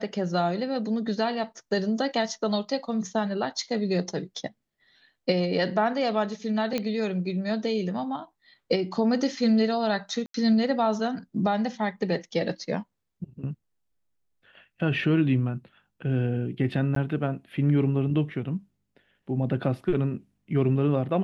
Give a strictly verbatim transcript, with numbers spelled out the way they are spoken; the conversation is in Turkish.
de keza öyle ve bunu güzel yaptıklarında gerçekten ortaya komik sahneler çıkabiliyor tabii ki. Ee, ya ben de yabancı filmlerde gülüyorum, gülmüyor değilim ama e, komedi filmleri olarak Türk filmleri bazen bende farklı bir etki yaratıyor. Hı hı. Ya şöyle diyeyim ben. Ee, geçenlerde ben film yorumlarında okuyordum. Bu Madagaskar'ın yorumları vardı ama